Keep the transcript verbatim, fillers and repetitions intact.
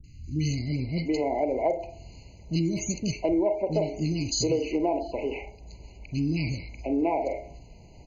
بها على العبد بها على العبد أن يوفقه أن يوفقه إلى الإيمان الصحيح النافع النافع